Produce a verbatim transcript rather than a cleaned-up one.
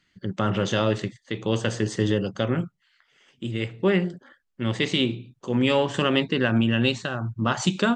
el pan rallado y se, se cosa, se sella la carne. Y después, no sé si comió solamente la milanesa básica